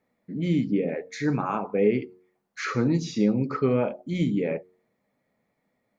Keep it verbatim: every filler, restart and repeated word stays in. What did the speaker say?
异野芝麻为唇形科异野